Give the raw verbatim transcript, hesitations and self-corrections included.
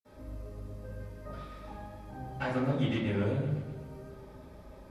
Ai không nói gì đi nữa.